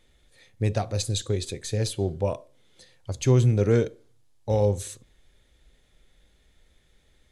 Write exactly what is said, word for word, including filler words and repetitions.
made that business quite successful. But I've chosen the route of